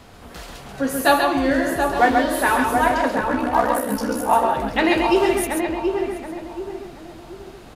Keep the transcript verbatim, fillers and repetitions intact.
For several years, Redwood Sound Select has been bringing artists into the spotlight, and they've even, and they've even